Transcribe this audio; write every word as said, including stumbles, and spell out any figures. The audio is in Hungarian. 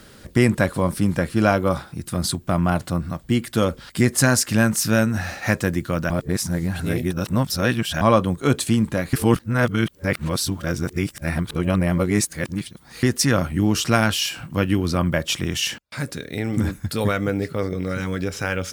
Péntek van, Fintech világa, itt van Szuppán Márton a Peak-től. kétszázkilencvenhetedik adás. Haladunk öt fintech for nevű technosszuk vezeték, nem tudja nem egészt kedni. Szia, jóslás vagy józan becslés? Hát én tovább mennék, azt gondolnám, hogy a száraz